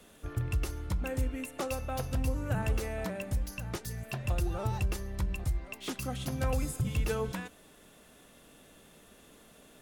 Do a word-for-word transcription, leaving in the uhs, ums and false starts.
My baby's all about the moolah, yeah. Oh Lord, she crushing on whiskey though.